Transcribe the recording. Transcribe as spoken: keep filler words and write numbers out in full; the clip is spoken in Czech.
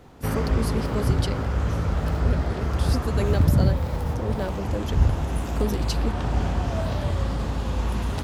Fotku svých koziček. Protože to tak napsali. To možná byl ten překlad. Kozičky.